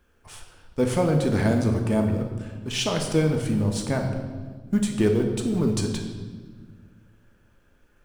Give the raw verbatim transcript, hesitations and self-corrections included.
They fell into the hands of a gambler, a shyster and a female scamp, who together tormented